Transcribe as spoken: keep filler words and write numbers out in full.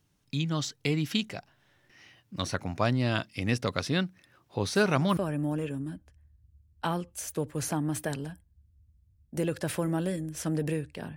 y nos edifica. Nos acompaña en esta ocasión José Ramón. Föremål i rummet. Allt står på samma ställe. Det luktar formalin som det brukar.